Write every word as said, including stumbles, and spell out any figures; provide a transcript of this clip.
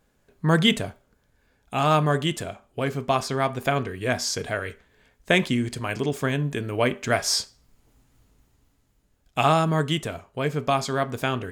Margita. Ah, Margita, wife of Basarab the founder, yes, said Harry. Thank you to my little friend in the white dress. Ah, Margita, wife of Basarab the founder,